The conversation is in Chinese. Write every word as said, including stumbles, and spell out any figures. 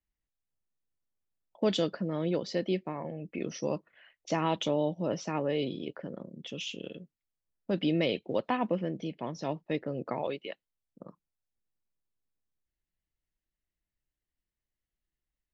或者可能有些地方，比如说加州或者夏威夷，可能就是会比美国大部分地方消费更高一点。嗯